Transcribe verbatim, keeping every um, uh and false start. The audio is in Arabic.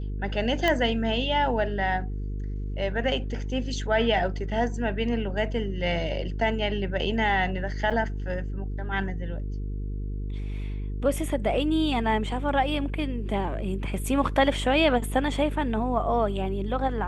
مكانتها زي ما هي، ولا آه، بدأت تختفي شوية أو تتهز ما بين اللغات ال- التانية اللي بقينا ندخلها في في مجتمعنا دلوقتي؟ بصي صدقيني انا مش عارفه الراي ممكن ت- يعني تحسيه مختلف شويه، بس انا شايفه ان هو اه يعني اللغه